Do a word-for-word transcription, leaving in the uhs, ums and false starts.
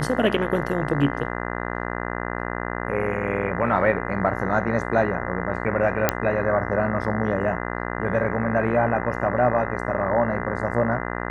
Eso para que me cuentes un poquito. Eh, bueno, a ver, en Barcelona tienes playa. Lo que pasa es que es verdad que las playas de Barcelona no son muy allá. Yo te recomendaría la Costa Brava, que es Tarragona y por esa zona,